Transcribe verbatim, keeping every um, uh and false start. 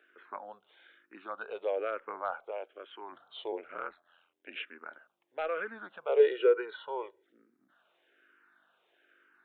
و اون ایجاد عدالت و وحدت و صلح صلح هست پیش میبره. مراحلی رو که برای ایجاد این صلح